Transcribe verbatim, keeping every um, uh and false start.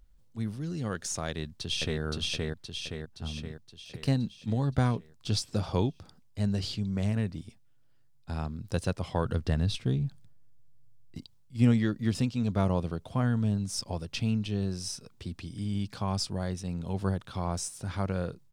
we really are excited to share, to share, to share, to um, share, to share. Again, more about just the hope and the humanity um, that's at the heart of dentistry. You know, you're you're thinking about all the requirements, all the changes, P P E costs rising, overhead costs, how to